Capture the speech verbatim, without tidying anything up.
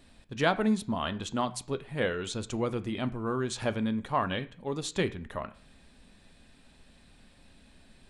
The Japanese mind does not split hairs as to whether the emperor is heaven incarnate or the state incarnate.